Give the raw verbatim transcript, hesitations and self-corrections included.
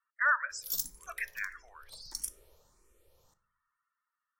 Hermes, look at that horse.